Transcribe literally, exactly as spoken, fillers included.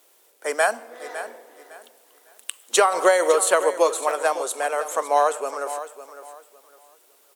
Amen? Amen? Amen? John Gray wrote John several Gray books. One of them was Men Are From Mars, Women Are From Mars.